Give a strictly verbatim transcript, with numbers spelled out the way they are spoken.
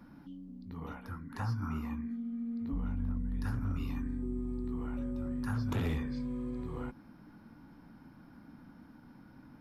Duerme tan bien, duerme tan bien, duerme tan bien.